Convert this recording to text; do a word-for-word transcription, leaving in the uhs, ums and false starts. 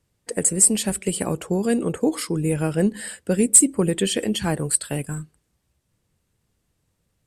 Als wissenschaftliche Autorin und Hochschullehrerin beriet sie politische Entscheidungsträger.